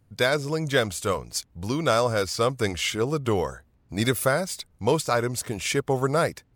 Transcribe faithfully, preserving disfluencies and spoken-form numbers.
Dazzling gemstones. Blue Nile has something she'll adore. Need it fast? Most items can ship overnight.